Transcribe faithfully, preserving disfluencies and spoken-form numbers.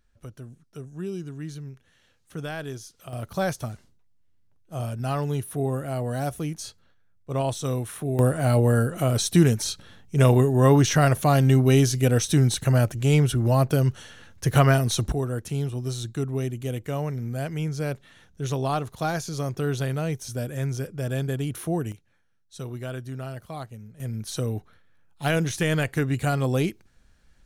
But the the really the reason for that is uh, class time, uh, not only for our athletes, but also for our uh, students. You know, we're, we're always trying to find new ways to get our students to come out to games. We want them to come out and support our teams. Well, this is a good way to get it going, and that means that there's a lot of classes on Thursday nights that ends at, that end at eight forty. So we got to do nine o'clock, and and so I understand that could be kind of late.